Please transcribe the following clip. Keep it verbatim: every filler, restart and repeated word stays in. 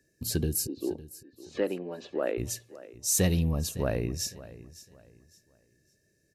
词的词组 setting one's ways setting one's ways